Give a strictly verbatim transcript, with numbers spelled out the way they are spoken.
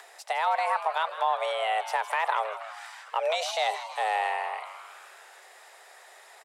Det er jo det her program, hvor vi uh, tager fat om, om niche... Uh